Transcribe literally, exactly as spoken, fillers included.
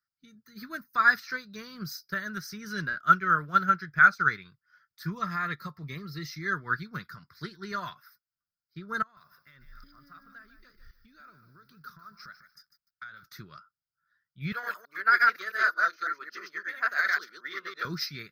He he went five straight games to end the season under a one hundred passer rating. Tua had a couple games this year where he went completely off. He went off, and on top of that, you got you got a rookie contract out of Tua. You don't. You're not going to get that luxury with Jimmy. You're going to have to actually renegotiate